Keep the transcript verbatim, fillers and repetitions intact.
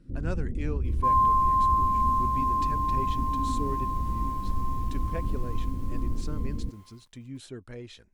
Another ill effect of the exclusion would be the temptation to sordid views, to peculation, and in some instances to usurpation.